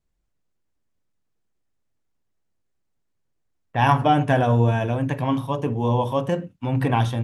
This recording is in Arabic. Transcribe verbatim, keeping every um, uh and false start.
تعرف بقى انت لو لو انت كمان خاطب وهو خاطب، ممكن عشان